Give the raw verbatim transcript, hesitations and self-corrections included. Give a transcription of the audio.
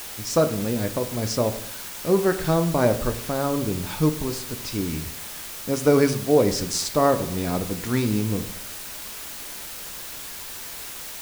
and suddenly I felt myself overcome by a profound and hopeless fatigue, as though his voice had startled me out of a dream of